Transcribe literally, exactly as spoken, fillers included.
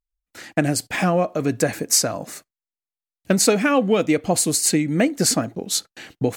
and has power over death itself. And so how were the apostles to make disciples? Well,